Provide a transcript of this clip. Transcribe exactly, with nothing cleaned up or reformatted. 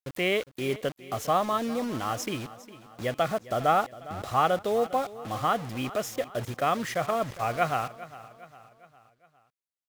कृते एतत् असामान्यं नासीत्, यतः तदा भारतोपमहाद्वीपस्य अधिकांशः भागः